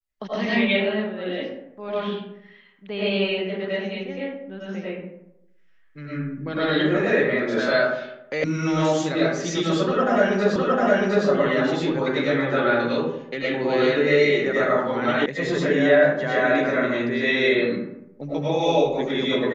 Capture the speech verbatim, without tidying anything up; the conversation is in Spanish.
Otra Otra guerra guerra de de poderes poderes por por de, de de superciencia, superciencia, no no sé. sé. Mm, bueno, Bueno, yo yo creo creo que que depende, o depende, o sea, sea, eh, nos, nos, mira, mira, si si nosotros nosotros realmente, realmente, nosotros realmente desarrollamos, hipotéticamente hablando, el poder de, de terraformar, eso sería ya literalmente un poco conflictivo,